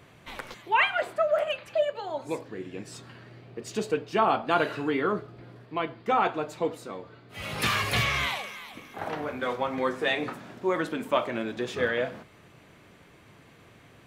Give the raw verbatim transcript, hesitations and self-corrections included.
Why am I still waiting tables? Look, Radiance, it's just a job, not a career. My God, let's hope so. Oh, and uh, one more thing. Whoever's been fucking in the dish area,